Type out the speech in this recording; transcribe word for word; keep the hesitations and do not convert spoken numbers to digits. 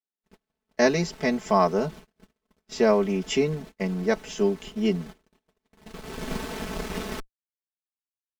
Alice Pennefather, Siow Lee Chin and Yap Su Yin.